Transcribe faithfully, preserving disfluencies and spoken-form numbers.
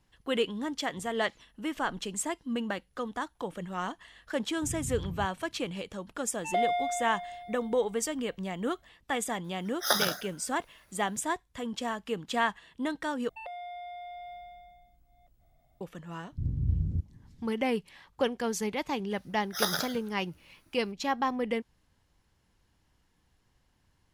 quy định ngăn chặn gian lận, vi phạm chính sách minh bạch công tác cổ phần hóa, khẩn trương xây dựng và phát triển hệ thống cơ sở dữ liệu quốc gia đồng bộ với doanh nghiệp nhà nước, tài sản nhà nước để kiểm soát, giám sát, thanh tra, kiểm tra, nâng cao hiệu cổ phần hóa. Mới đây, quận Cầu Giấy đã thành lập đoàn kiểm tra liên ngành, kiểm tra ba mươi đơn